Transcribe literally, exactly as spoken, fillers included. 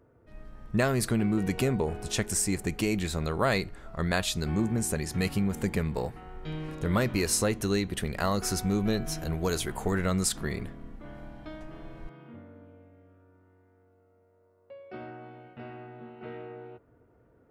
Now he's going to move the gimbal to check to see if the gauges on the right are matching the movements that he's making with the gimbal. There might be a slight delay between Alex's movements and what is recorded on the screen.